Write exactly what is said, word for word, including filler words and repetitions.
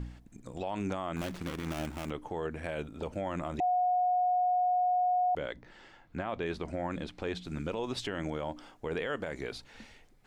long gone nineteen eighty-nine Honda Accord had the horn on the airbag. Nowadays, the horn is placed in the middle of the steering wheel where the airbag is.